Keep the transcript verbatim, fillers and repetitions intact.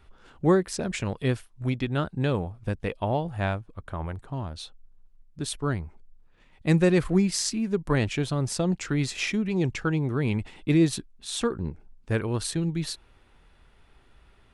were exceptional if we did not know that they all have a common cause, the spring, and that if we see the branches on some trees shooting and turning green, it is certain that it will soon be